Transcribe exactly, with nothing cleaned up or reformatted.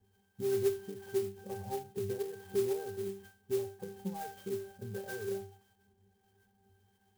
University schools are home to various sororities who have personalized shifts in the area.